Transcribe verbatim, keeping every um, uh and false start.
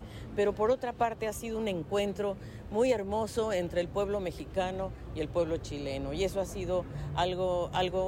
Pero por otra parte ha sido un encuentro muy hermoso entre el pueblo mexicano y el pueblo chileno, y eso ha sido algo, algo